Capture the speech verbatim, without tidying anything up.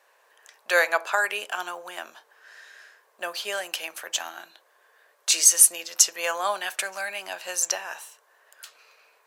During a party on a whim. No healing came for John. Jesus needed to be alone after learning of his death.